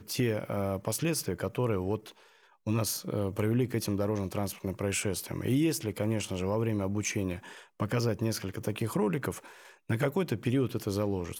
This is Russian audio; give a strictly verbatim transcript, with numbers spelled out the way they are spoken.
те э, последствия, которые вот у нас э, привели к этим дорожно-транспортным происшествиям. И если, конечно же, во время обучения показать несколько таких роликов, на какой-то период это заложится.